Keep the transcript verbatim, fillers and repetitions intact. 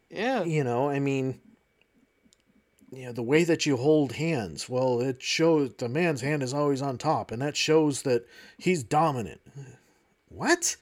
Yeah. You know, I mean, you know, the way that you hold hands, well, it shows the man's hand is always on top, and that shows that he's dominant. What?